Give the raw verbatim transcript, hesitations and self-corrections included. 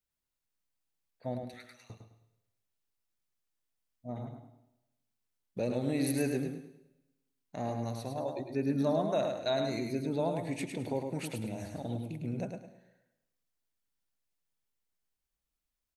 Contre. Aha. Ben onu izledim. Ondan sonra o izlediğim zaman da yani izlediğim zaman da küçüktüm, korkmuştum yani onun filminde de.